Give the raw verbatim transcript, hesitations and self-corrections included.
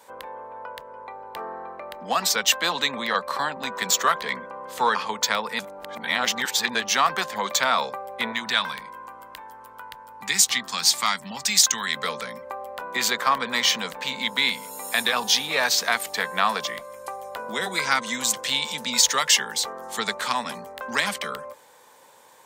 One such building we are currently constructing for a hotel in the Janpath Hotel in New Delhi. This G plus five multi-story building is a combination of P E B and L G S F technology, where we have used P E B structures for the column, rafter,